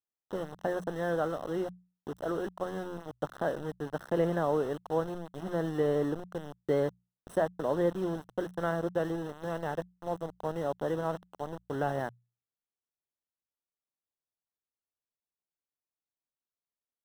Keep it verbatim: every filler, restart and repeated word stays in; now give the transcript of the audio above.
المحامي مثلا يعرض عليه القضية ويسأله ايه القوانين المتدخلة هنا او ايه القوانين هنا اللي ممكن تساعد في القضية دي، والذكاء الاصطناعي هيرد عليه انه يعني عارف معظم القوانين او تقريبا عارف القوانين كلها يعني.